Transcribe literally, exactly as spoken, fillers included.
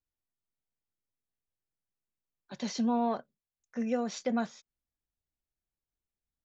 私も副業してます。